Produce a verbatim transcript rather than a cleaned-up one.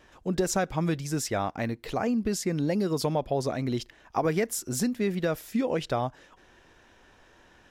Und deshalb haben wir dieses Jahr eine klein bisschen längere Sommerpause eingelegt. Aber jetzt sind wir wieder für euch da.